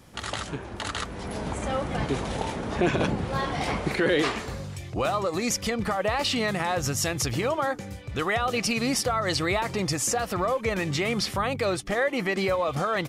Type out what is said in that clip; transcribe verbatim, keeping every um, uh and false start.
So funny. Love it. Great. Well, at least Kim Kardashian has a sense of humor. The reality T V star is reacting to Seth Rogen and James Franco's parody video of her and